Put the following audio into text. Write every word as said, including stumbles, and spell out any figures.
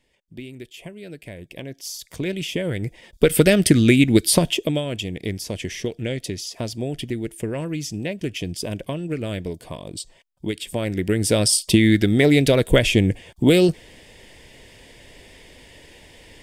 being the cherry on the cake, and it's clearly showing. But for them to lead with such a margin in such a short notice has more to do with Ferrari's negligence and unreliable cars. Which finally brings us to the million dollar question: will